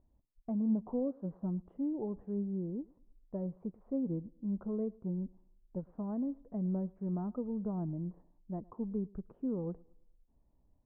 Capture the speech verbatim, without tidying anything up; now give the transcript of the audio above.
and in the course of some two or three years they succeeded in collecting the finest and most remarkable diamonds that could be procured